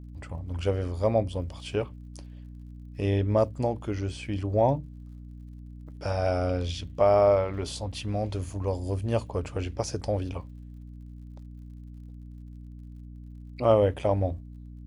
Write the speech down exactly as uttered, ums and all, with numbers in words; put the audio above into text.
tu vois. Donc j'avais vraiment besoin de partir. Et maintenant que je suis loin, bah, j'ai pas le sentiment de vouloir revenir, quoi. Tu vois, j'ai pas cette envie-là. Ouais, ouais, clairement.